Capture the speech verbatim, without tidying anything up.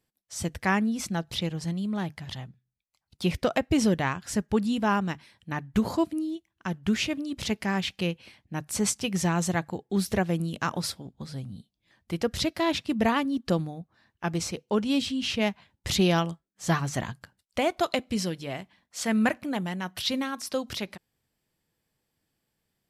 Setkání s nadpřirozeným lékařem. V těchto epizodách se podíváme na duchovní a duševní překážky na cestě k zázraku uzdravení a osvobození. Tyto překážky brání tomu, aby si od Ježíše přijal zázrak. V této epizodě se mrkneme na třináctou překážku.